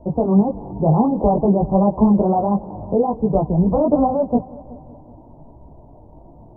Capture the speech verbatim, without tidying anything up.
Este lunes, ya a la una y cuarto, ya estaba controlada la situación. Y por otro lado,